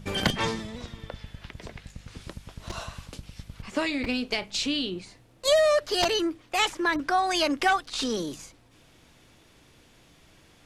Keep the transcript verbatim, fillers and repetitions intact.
I thought you were gonna eat that cheese. You kidding? That's Mongolian goat cheese.